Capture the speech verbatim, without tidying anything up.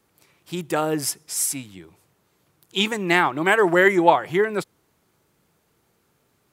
He does see you. Even now, no matter where you are, here in the